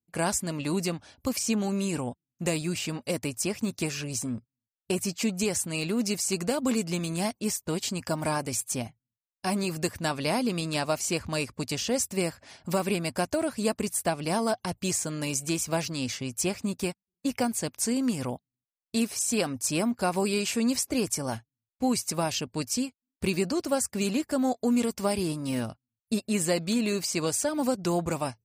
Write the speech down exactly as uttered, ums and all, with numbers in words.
красным людям по всему миру, дающим этой технике жизнь. Эти чудесные люди всегда были для меня источником радости. Они вдохновляли меня во всех моих путешествиях, во время которых я представляла описанные здесь важнейшие техники и концепции миру. И всем тем, кого я еще не встретила, пусть ваши пути приведут вас к великому умиротворению и изобилию всего самого доброго